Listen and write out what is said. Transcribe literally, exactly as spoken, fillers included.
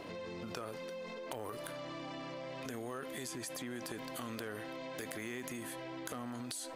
dot org. The work is distributed under the Creative Commons